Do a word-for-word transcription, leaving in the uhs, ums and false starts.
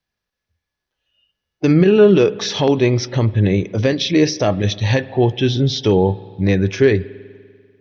The Miller-Lux Holdings Company eventually established a headquarters and store near the tree.